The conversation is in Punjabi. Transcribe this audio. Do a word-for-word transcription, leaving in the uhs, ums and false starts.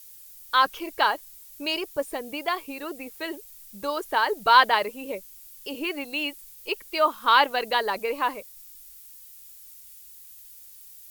ਆਖਿਰਕਾਰ, ਮੇਰੇ ਪਸੰਦੀਦਾ ਹੀਰੋ ਦੀ ਫ਼ਿਲਮ ਦੋ ਸਾਲ ਬਾਅਦ ਆ ਰਹੀ ਹੈ। ਇਹ ਰਿਲੀਜ਼ ਇੱਕ ਤਿਉਹਾਰ ਵਰਗਾ ਲੱਗ ਰਿਹਾ ਹੈ।